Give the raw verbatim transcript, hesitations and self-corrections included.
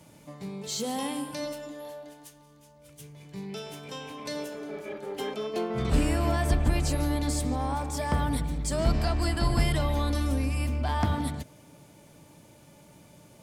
J'aime. He was a preacher in a small town, took up with a widow on the rebound.